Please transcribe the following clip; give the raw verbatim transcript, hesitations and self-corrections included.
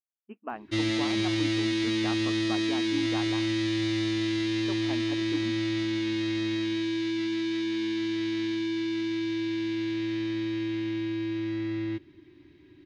Niết Bàn không quá năm mươi tuổi trước cả Phật và Gia Du Đà La. Trong hàng thánh chúng,